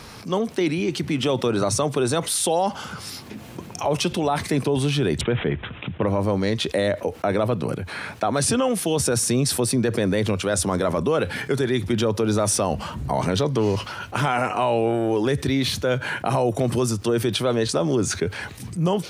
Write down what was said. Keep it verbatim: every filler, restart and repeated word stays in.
não teria que pedir autorização, por exemplo, só ao titular que tem todos os direitos. Perfeito. Que provavelmente é a gravadora. Tá, mas se não fosse assim, se fosse independente, não tivesse uma gravadora, eu teria que pedir autorização ao arranjador, ao letrista, ao compositor efetivamente da música. Não,